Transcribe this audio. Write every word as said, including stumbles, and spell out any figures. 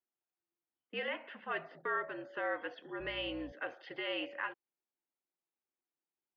The electrified suburban service remains as today's